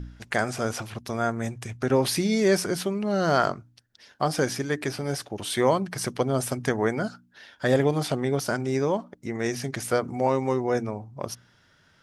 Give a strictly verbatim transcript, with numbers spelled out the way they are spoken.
Cansa desafortunadamente, pero sí es, es una, vamos a decirle que es una excursión que se pone bastante buena. Hay algunos amigos han ido y me dicen que está muy, muy bueno.